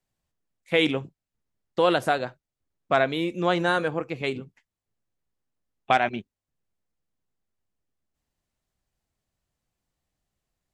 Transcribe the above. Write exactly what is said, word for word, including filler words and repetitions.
Halo, toda la saga. Para mí no hay nada mejor que Halo. Para mí.